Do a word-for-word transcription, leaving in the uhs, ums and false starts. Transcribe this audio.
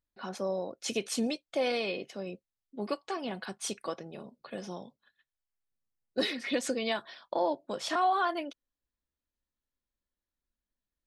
가서 되게 집 밑에 저희 목욕탕이랑 같이 있거든요. 그래서 그래서 그냥 어 뭐 샤워하는